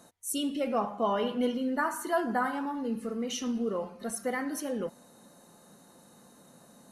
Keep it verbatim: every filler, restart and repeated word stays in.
Si impiegò poi nell'Industrial Diamond Information Bureau, trasferendosi a Londra.